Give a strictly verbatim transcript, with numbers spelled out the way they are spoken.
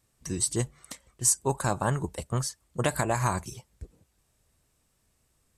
Wüste des Okavango-Beckens oder Kalahari.